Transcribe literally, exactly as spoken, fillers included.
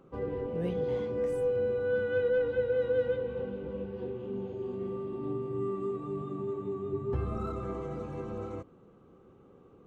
relax.